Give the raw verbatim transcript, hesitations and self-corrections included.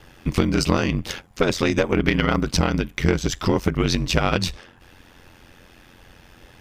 in Flinders Lane. Firstly, that would have been around the time that Curtis Crawford was in charge.